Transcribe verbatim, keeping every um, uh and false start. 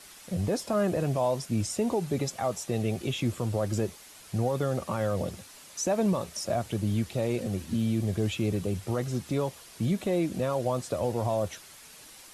And this time it involves the single biggest outstanding issue from Brexit, Northern Ireland. Seven months after the U K and the E U negotiated a Brexit deal, the U K now wants to overhaul a